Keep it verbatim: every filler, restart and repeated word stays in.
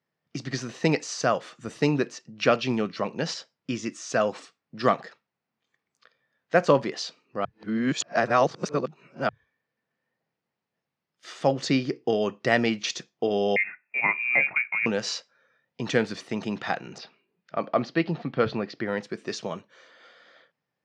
is because the thing itself, the thing that's judging your drunkenness, is itself drunk. That's obvious, right? No. Faulty or damaged or illness in terms of thinking patterns. I'm, I'm speaking from personal experience with this one.